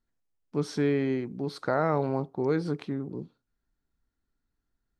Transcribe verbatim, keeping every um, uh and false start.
você buscar uma coisa que